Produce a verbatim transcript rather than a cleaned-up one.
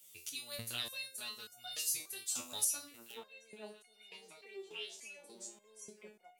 Aqui um entrava a entrada de meios e tantos do conselho.